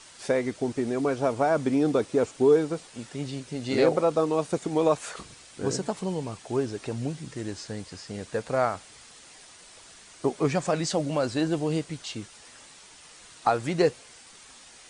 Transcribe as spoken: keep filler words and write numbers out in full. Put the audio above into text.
segue com o pneu, mas já vai abrindo aqui as coisas. Entendi, entendi. Lembra Eu... da nossa simulação. Você está falando uma coisa que é muito interessante, assim, até para... Eu, eu já falei isso algumas vezes, eu vou repetir. A vida é